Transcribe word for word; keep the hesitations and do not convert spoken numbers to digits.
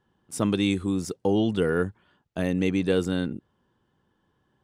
somebody who's older and maybe doesn't